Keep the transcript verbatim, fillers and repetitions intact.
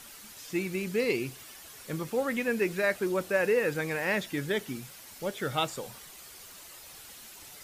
C V B. And before we get into exactly what that is, I'm going to ask you, Vicki, what's your hustle?